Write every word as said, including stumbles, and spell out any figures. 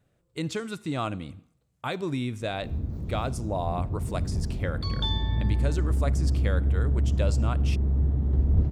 In terms of theonomy, I believe that God's law reflects his character. And because it reflects his character, which does not change,